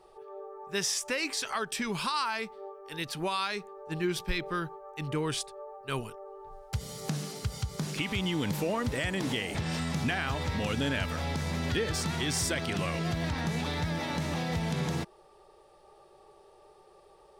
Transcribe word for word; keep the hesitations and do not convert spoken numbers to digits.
The stakes are too high, and it's why the newspaper endorsed no one. Keeping you informed and engaged, now more than ever. This is Seculo.